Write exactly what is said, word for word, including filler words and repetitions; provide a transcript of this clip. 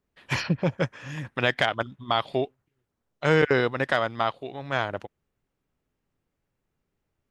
บรรยากาศมันมาคุเออบรรยากาศมันมาคุมากๆแต่ผม